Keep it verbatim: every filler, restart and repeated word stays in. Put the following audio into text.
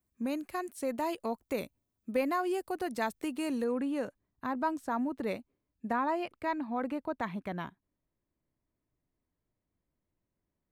ᱢᱮᱱᱠᱷᱟᱱ ᱥᱮᱫᱟᱭ ᱚᱠᱛᱮ ᱵᱮᱱᱟᱣᱤᱭᱟᱹ ᱠᱚᱫᱚ ᱡᱟᱹᱥᱛᱤ ᱜᱮ ᱞᱟᱹᱣᱲᱤᱭᱟᱹ ᱟᱨᱵᱟᱝ ᱥᱟᱹᱢᱩᱫᱽ ᱨᱮ ᱫᱟᱬᱟᱭᱮᱫ ᱠᱟᱱ ᱦᱚᱲ ᱜᱮᱠᱚ ᱛᱟᱦᱮᱸ ᱠᱟᱱᱟ ᱾